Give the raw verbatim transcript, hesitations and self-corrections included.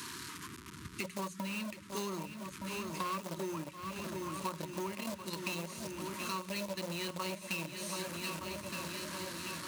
It was named Oro, or gold, for the golden poppies covering the nearby fields.